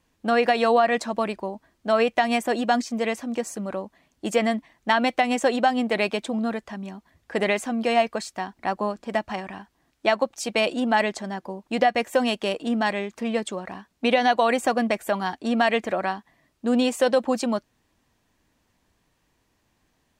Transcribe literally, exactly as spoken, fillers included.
너희가 여호와를 저버리고 너희 땅에서 이방신들을 섬겼으므로 이제는 남의 땅에서 이방인들에게 종노릇하며 그들을 섬겨야 할 것이다 라고 대답하여라. 야곱 집에 이 말을 전하고 유다 백성에게 이 말을 들려주어라. 미련하고 어리석은 백성아, 이 말을 들어라. 눈이 있어도 보지 못